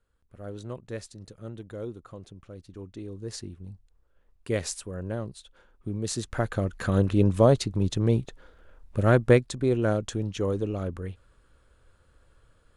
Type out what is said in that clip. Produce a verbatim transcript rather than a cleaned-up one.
But I was not destined to undergo the contemplated ordeal this evening. Guests were announced, whom Missus Packard kindly invited me to meet, but I begged to be allowed to enjoy the library.